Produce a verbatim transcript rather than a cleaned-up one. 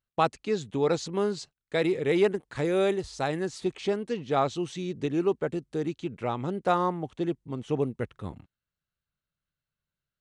پتہٕ کِس دورَس منٛز کَرِ رےٚ یَن خیٲلی، سائنس فکشن تہٕ جاسوٗسی دٔلیٖلَو پٮ۪ٹھٕ تٲریخی ڈراماہَن تام مُختٔلِف منصوبَن پٮ۪ٹھ کٲم۔